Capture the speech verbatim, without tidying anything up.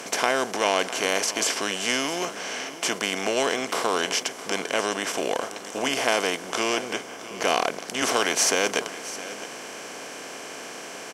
The entire broadcast is for you to be more encouraged than ever before. We have a good God. You've heard it said that